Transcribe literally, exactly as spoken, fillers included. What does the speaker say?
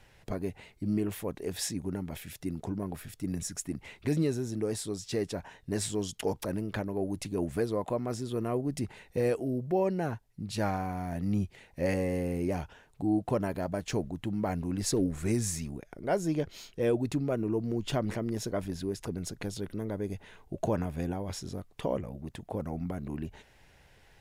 phake iMilford F C ku number fifteen khuluma ngo fifteen and sixteen ngezinye zezinto esizozichecha nesizozicoca nengikhana ukuthi ke uveze wakho amasizwe nawe ukuthi eh ubona njani eh ya kukhona ke abacho ukuthi umbanduli sewuveziwe ngazi ke ukuthi umbanduli omutsha mhlawumnye sekaveziwe esichebeni seKaizer nangabe ke ukhona vela wasiza kuthola ukuthi ukhona umbanduli